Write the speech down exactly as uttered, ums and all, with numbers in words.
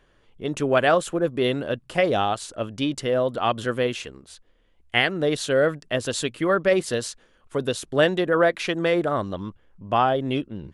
into what else would have been a chaos of detailed observations, and they served as a secure basis for the splendid erection made on them by Newton.